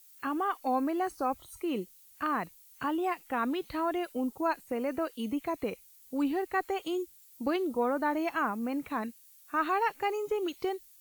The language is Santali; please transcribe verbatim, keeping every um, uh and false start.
ᱟᱢᱟᱜ ᱚᱢᱮᱞᱟ ᱥᱚᱯᱷᱴ ᱥᱠᱤᱞ ᱟᱨ ᱟᱞᱮᱭᱟᱜ ᱠᱟᱹᱢᱤ ᱴᱷᱟᱶ ᱨᱮ ᱩᱱᱠᱩᱣᱟᱜ ᱥᱮᱞᱮᱫᱚᱜ ᱤᱫᱤ ᱠᱟᱛᱮ ᱩᱭᱦᱟᱹᱨ ᱠᱟᱛᱮ ᱤᱧ ᱵᱟᱹᱧ ᱜᱚᱲᱚ ᱫᱟᱲᱮᱭᱟᱜᱼᱟ, ᱢᱮᱱᱠᱷᱟᱱ ᱦᱟᱦᱟᱲᱟᱜ ᱠᱟᱹᱱᱟᱹᱧ ᱡᱮ ᱢᱤᱫᱴᱟᱝ